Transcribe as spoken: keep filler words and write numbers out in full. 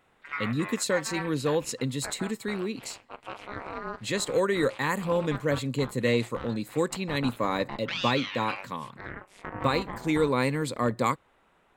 and you could start seeing results in just two to three weeks. Just order your at-home impression kit today for only fourteen ninety-five dollars at Byte dot com. Byte clear liners are doc...